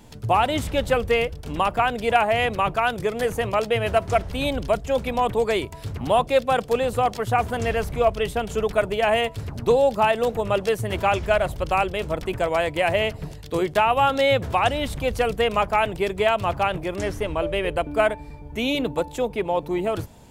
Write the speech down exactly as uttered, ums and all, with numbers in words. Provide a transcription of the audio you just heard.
बारिश के चलते मकान गिरा है। मकान गिरने से मलबे में दबकर तीन बच्चों की मौत हो गई। मौके पर पुलिस और प्रशासन ने रेस्क्यू ऑपरेशन शुरू कर दिया है। दो घायलों को मलबे से निकालकर अस्पताल में भर्ती करवाया गया है। तो इटावा में बारिश के चलते मकान गिर गया। मकान गिरने से मलबे में दबकर तीन बच्चों की मौत हुई है और